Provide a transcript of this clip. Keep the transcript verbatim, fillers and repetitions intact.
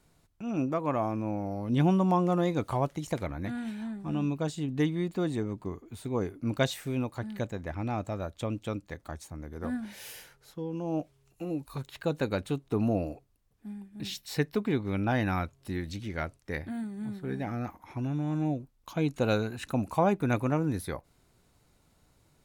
うん、だからあの日本の漫画の絵が変わってきたからね、うんうんうん、あの昔デビュー当時は僕すごい昔風の描き方で花はただちょんちょんって描いてたんだけど、うん、その描き方がちょっともう、うんうん、説得力がないなっていう時期があって、うんうんうん、それであの花の穴を描いたらしかも可愛くなくなるんですよ。